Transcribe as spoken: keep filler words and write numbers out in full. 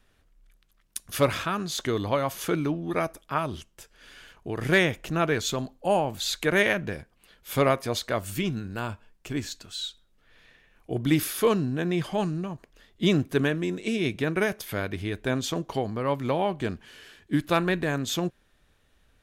För hans skull har jag förlorat allt och räknar det som avskräde för att jag ska vinna Kristus och bli funnen i honom, inte med min egen rättfärdighet, den som kommer av lagen, utan med den som